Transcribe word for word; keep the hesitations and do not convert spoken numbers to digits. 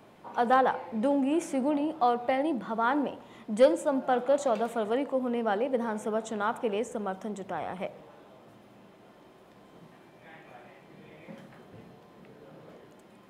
अदाला, डूंगी, सिगुनी और पैनी भवान में जनसंपर्क कर चौदह फरवरी को होने वाले विधानसभा चुनाव के लिए समर्थन जुटाया है।